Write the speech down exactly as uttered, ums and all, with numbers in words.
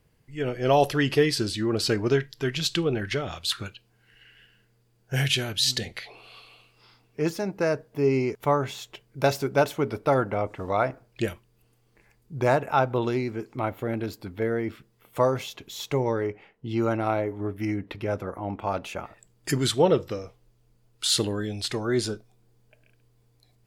you know, in all three cases, you want to say, well, they're they're just doing their jobs, but their jobs stink. Isn't that the first? That's the, that's with the third doctor, right? Yeah. That, I believe, my friend, is the very first story you and I reviewed together on Podshot. It was one of the Silurian stories that